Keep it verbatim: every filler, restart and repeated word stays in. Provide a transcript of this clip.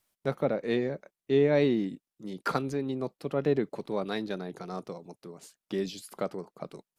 だから エーアイ、エーアイに完全に乗っ取られることはないんじゃないかなとは思ってます。芸術家とかと。